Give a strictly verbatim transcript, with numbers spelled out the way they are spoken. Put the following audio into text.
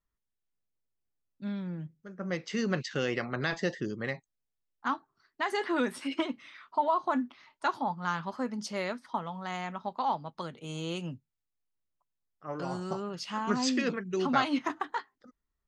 อืมมันทำไมชื่อมันเชยจังมันน่าเชื่อถือไหมเนี่ยอ้าวน่าเชื่อถือสิเพราะว่าคนเจ้าของร้านเขาเคยเป็นเชฟของโรงแรมแล้วเขาก็ออกมาเปิดเองเออเอาเหรอ ใช่ มันชื่อมันดูทำไมแบบอะ